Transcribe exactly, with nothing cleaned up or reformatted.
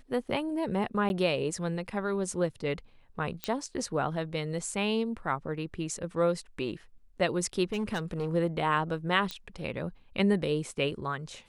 The thing that met my gaze when the cover was lifted might just as well have been the same property piece of roast beef that was keeping company with a dab of mashed potato in the Bay State lunch.